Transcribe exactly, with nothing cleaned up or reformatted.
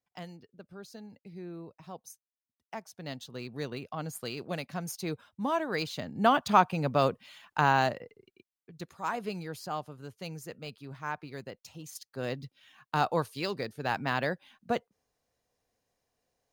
And the person who helps exponentially, really, honestly, when it comes to moderation, not talking about uh, depriving yourself of the things that make you happy or that taste good uh, or feel good for that matter, but